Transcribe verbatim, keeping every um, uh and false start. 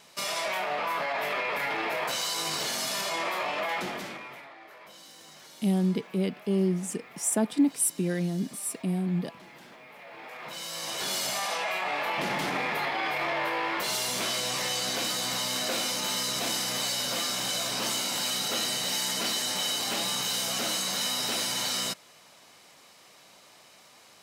And it is such an experience, and